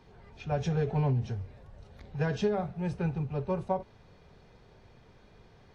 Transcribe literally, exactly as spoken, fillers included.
și la cele economice. De aceea nu este întâmplător fapt